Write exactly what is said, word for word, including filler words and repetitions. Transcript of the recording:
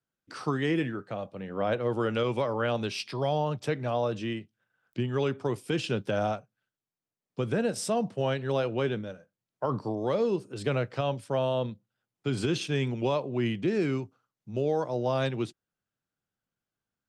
created your company, right, over Enova around this strong technology, being really proficient at that. But then at some point, you're like, wait a minute, our growth is going to come from positioning what we do more aligned with